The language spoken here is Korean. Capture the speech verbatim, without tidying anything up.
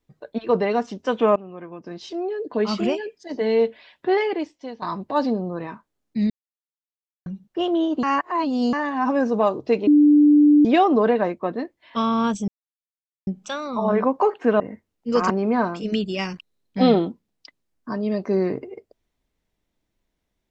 이거 내가 진짜 좋아하는 노래거든. 십 년, 거의 아, 그래? 십 년째 내 플레이리스트에서 안 빠지는 노래야. 음. 비밀이야, 아이, 아, 하면서 막 되게 귀여운 노래가 있거든? 아, 진- 진짜? 어, 이거 꼭 들어야 돼. 이거 다 아니면, 비밀이야. 응. 응. 아니면 그,